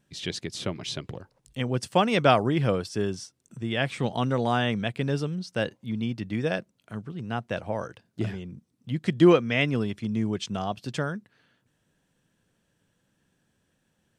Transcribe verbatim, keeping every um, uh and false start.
It just gets so much simpler. And what's funny about rehost is the actual underlying mechanisms that you need to do that are really not that hard. Yeah. I mean, you could do it manually if you knew which knobs to turn.